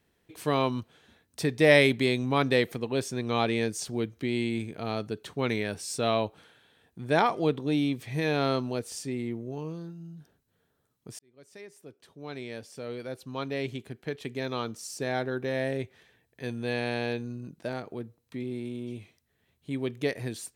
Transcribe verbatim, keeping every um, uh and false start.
from today being Monday for the listening audience would be uh, the twentieth. So that would leave him, let's see, one, let's see, let's say it's the twentieth. So that's Monday. He could pitch again on Saturday. And then that would be, he would get his